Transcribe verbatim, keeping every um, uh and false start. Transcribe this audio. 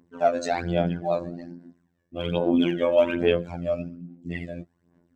다르지 아니하려고 하느냐. 너희가 오늘 여호와를 대역하면 너희는